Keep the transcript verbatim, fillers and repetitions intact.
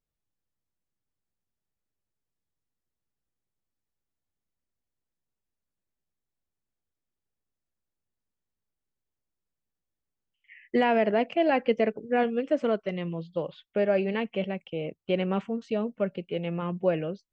La verdad que la que te- realmente solo tenemos dos, pero hay una que es la que tiene más función porque tiene más vuelos